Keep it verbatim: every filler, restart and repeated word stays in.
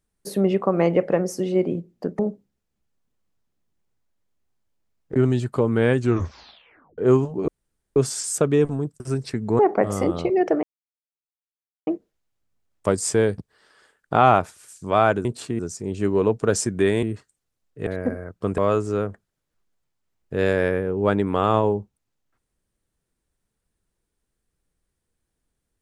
filmes de comédia pra me sugerir. Tu tem? Filme de comédia. Eu, eu, eu sabia muitas antigonas. Ué, pode ser antiga também. Pode ser. Ah, vários. Gente, assim, Gigolô por acidente, é, Panterosa, é, O Animal.